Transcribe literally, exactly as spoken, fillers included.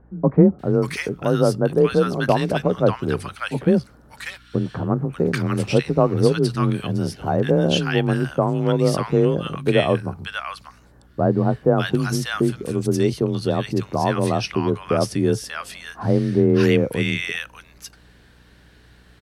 Okay, also okay, also als Medley und damit erfolgreich gewesen. Okay. Okay. Und kann man verstehen. Kann man das heutzutage hört, ist eine, eine Scheibe, wo man nicht sagen würde, okay, okay, bitte ausmachen. Bitte ausmachen. Weil du hast ja Weil fünfundsiebzig ja oder so die Richtung sehr viel Schlagerlastiges, sehr viel Heimweh und